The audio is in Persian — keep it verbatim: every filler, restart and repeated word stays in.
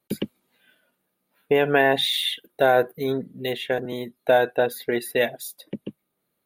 فیلمش در این نشانی در دسترسی است.